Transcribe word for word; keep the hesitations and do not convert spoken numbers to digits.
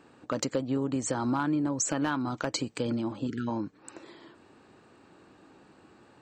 katika juhudi za amani na usalama katika eneo hilo.